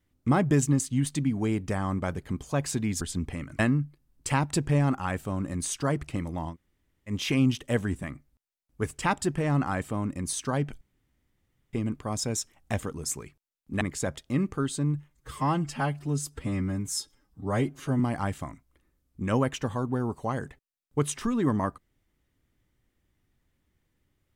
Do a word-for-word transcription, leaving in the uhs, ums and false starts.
My business used to be weighed down by the complexities of payments. Then, Tap to Pay on iPhone and Stripe came along and changed everything. With Tap to Pay on iPhone and Stripe, payment process effortlessly. Now I accept in-person, contactless payments right from my iPhone. No extra hardware required. What's truly remarkable